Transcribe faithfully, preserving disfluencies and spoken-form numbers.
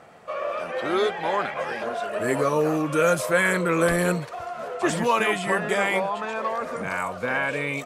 Good morning, Arthur. Big old Dutch Van der Linde. Just what is your game? Now that ain't